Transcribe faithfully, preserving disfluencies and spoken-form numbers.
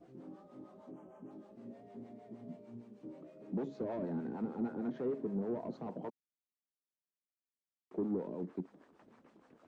بص اه يعني انا انا انا شايف ان هو اصعب خط كله او في